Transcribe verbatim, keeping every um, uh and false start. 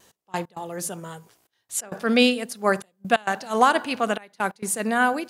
five dollars a month. So for me, it's worth it. But a lot of people that I talked to said, no, we